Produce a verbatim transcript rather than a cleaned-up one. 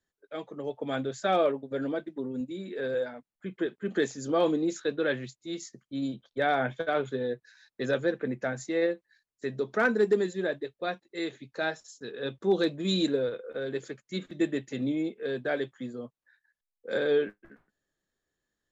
donc nous recommandons ça au gouvernement du Burundi, euh, plus, plus précisément au ministre de la Justice qui, qui a en charge des affaires pénitentiaires, c'est de prendre des mesures adéquates et efficaces euh, pour réduire euh, l'effectif des détenus euh, dans les prisons. Euh,